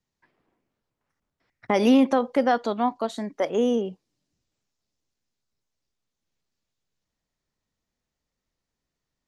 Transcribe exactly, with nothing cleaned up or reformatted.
خليني طب كده اتناقش، انت ايه؟